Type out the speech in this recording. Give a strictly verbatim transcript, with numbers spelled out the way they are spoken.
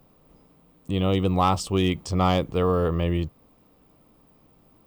you know, even last week, tonight, there were maybe